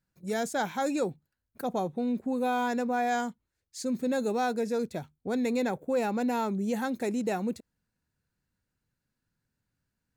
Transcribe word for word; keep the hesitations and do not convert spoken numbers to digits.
ya sa har yau ƙafafun kura na baya sun fi na gaba gajarta. Wannan yana koya mana mu yi hankali da mutane.